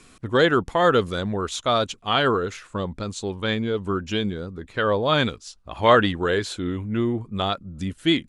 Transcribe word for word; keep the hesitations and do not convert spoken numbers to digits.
The greater part of them were Scotch-Irish from Pennsylvania, Virginia, the Carolinas, a hardy race who knew not defeat.